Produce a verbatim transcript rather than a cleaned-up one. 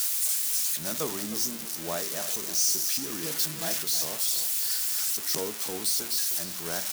Another reason why Apple is superior to Microsoft, the troll posted and grabbed